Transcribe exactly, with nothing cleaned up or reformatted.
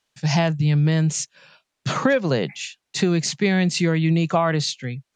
I've had the immense privilege to experience your unique artistry.